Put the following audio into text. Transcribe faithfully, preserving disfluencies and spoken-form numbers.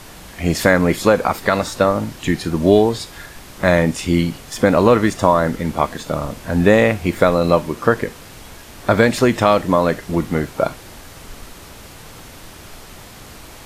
His family fled Afghanistan due to the wars, and he spent a lot of his time in Pakistan, and there he fell in love with cricket. Eventually Taj Malik would move back.